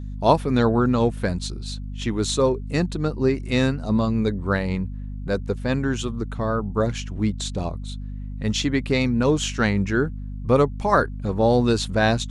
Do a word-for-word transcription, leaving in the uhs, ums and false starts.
Often there were no fences. She was so intimately in among the grain that the fenders of the car brushed wheat stalks, and she became no stranger, but a part of all this vast